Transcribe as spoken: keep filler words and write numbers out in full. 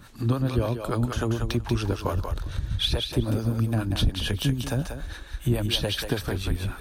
dóna lloc a un segon tipus d'acord, sèptima de dominant sense quinta i amb sexta afegida.